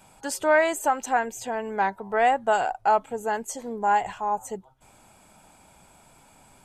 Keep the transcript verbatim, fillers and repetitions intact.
The stories sometimes turn macabre, but are presented in a light-hearted